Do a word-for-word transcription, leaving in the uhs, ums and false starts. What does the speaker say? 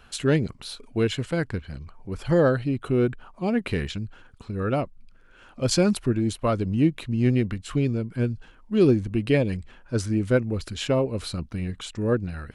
Stringham's, which affected him. With her, he could, on occasion, clear it up. A sense produced by the mute communion between them, and really the beginning, as the event was to show, of something extraordinary.